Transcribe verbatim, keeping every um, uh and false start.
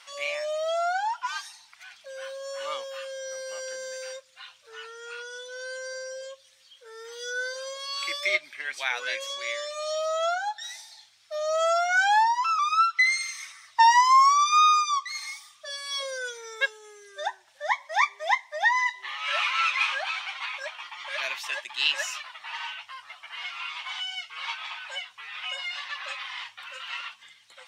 band. Whoa, don't bump into me. Keep feeding, Pierce. Wow, please. That's weird. That upset the geese.